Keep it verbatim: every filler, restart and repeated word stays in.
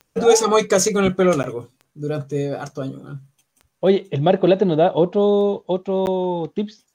tuve esa moica así con el pelo largo durante harto años, man. Oye, el Marco Late nos da otro, otro tips